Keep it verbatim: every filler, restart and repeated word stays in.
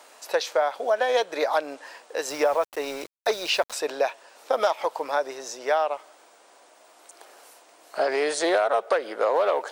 مستشفى هو لا يدري عن زيارته أي شخص له، فما حكم هذه الزيارة؟ هذه الزيارة طيبة ولو